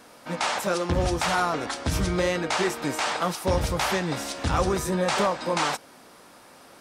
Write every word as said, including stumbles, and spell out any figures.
Tell them hoes holler, true man of business. I'm far from finished. I was in the dark on my